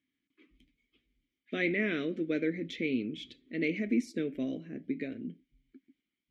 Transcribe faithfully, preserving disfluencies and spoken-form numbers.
By now the weather had changed, and a heavy snowfall had begun.